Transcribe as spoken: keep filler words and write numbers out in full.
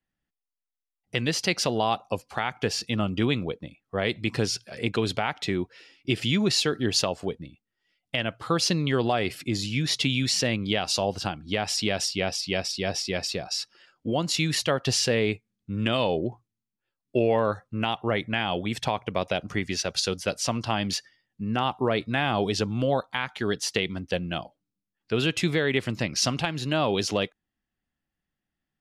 And this takes a lot of practice in undoing Whitney, right? Because it goes back to, if you assert yourself, Whitney, and a person in your life is used to you saying yes all the time, yes, yes, yes, yes, yes, yes, yes. Once you start to say no or not right now, we've talked about that in previous episodes, that sometimes not right now is a more accurate statement than no. Those are two very different things. Sometimes no is like,